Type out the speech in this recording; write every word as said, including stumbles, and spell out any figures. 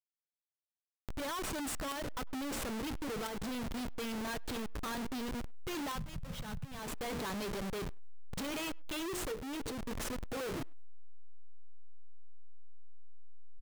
ब्याह संस्कार अपने समृद्ध रिवाजें, गीतें, नाचें, खान पीन ते लाभे पोशाकें आस्तै जाने जंदे जेड़े कई सदियें च विकसित होए।